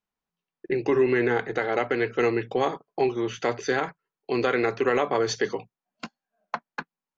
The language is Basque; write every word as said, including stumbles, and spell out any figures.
Ingurumena eta garapen ekonomikoa ongi uztartzea, ondare naturala babesteko.